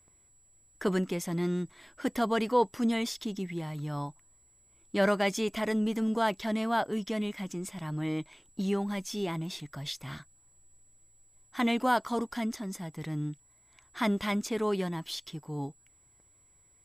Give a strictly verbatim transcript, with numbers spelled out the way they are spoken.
그분께서는 흩어버리고 분열시키기 위하여 여러 가지 다른 믿음과 견해와 의견을 가진 사람을 이용하지 않으실 것이다. 하늘과 거룩한 천사들은 한 단체로 연합시키고